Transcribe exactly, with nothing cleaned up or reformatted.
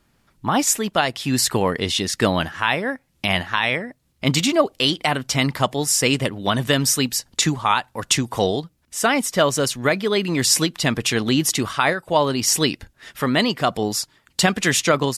My sleep I Q score is just going higher and higher. And did you know eight out of ten couples say that one of them sleeps too hot or too cold? Science tells us regulating your sleep temperature leads to higher quality sleep. For many couples, temperature struggles